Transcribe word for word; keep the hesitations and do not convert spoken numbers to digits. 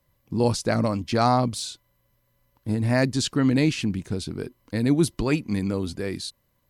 lost out on jobs, and had discrimination because of it. And it was blatant in those days.